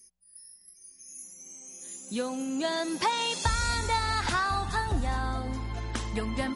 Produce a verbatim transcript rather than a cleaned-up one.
永远陪伴的好朋友，永远